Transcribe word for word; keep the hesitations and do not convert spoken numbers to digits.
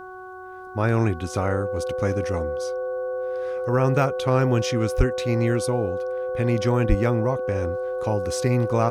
My only desire was to play the drums. Around that time, when she was thirteen years old, Penny joined a young rock band called the Stained Glass